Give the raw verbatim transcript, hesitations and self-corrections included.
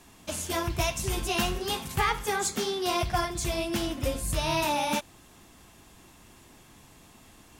Świąteczny dzień nie trwa wciąż i nie kończy nigdy się.